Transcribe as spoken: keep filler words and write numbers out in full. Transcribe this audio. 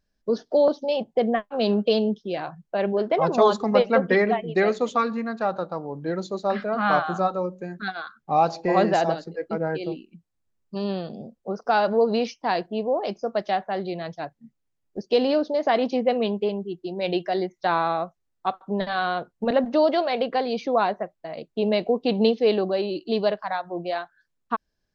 उसको उसने इतना मेंटेन किया। पर बोलते ना अच्छा, मौत उसको पे तो मतलब डेढ़ किसका ही डेढ़ बस। सौ साल जीना चाहता था वो। डेढ़ सौ साल तो यार काफी हाँ। ज्यादा होते हैं हाँ, आज के बहुत ज्यादा हिसाब से होते देखा जाए इसके तो। लिए। हम्म उसका वो विश था कि वो एक सौ पचास साल जीना चाहता है। उसके लिए उसने सारी चीजें मेंटेन की थी, मेडिकल स्टाफ अपना, मतलब जो जो मेडिकल इशू आ सकता है, कि मेरे को किडनी फेल हो गई, लीवर खराब हो गया,